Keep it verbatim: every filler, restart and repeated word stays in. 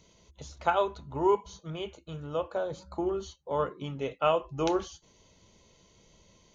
Scout groups meet in local schools or in the outdoors.